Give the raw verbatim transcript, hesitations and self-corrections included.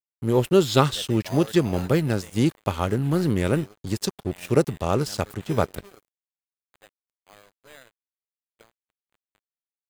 مےٚ اوس نہٕ زانٛہہ سوچمت ز ممبیی نزدیک پہاڑن منٛز میلن یژھٕ خوبصورت بالہ سفرٕچہ وتہٕ۔